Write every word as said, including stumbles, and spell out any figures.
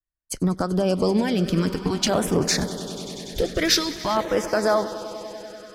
Но когда я был маленьким, это получалось лучше. Тут пришел папа и сказал: